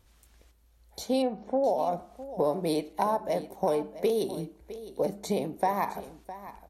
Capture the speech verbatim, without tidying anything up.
Team four will meet up at point B with Team five.